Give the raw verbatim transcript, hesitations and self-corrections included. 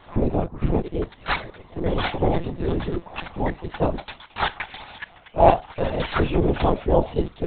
Je me sens influencé de